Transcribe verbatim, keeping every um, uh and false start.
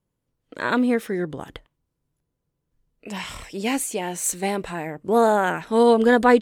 I'm here for your blood. Ugh, yes, yes, vampire, blah. Oh, I'm gonna bite